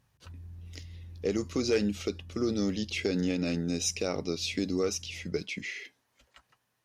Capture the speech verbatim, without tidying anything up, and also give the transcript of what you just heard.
Elle opposa une flotte polono-lituanienne à une escadre suédoise qui fut battue.